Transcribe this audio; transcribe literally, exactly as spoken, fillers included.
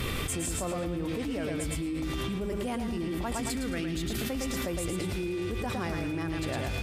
It says following your video interview, you will again be invited to arrange a face-to-face interview with the hiring manager.